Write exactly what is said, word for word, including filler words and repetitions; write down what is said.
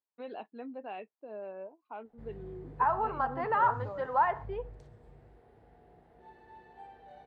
من الافلام بتاعت حرب ال... اسمها اول ايه ما حرب طلع مش الفراشة ولا دلوقتي.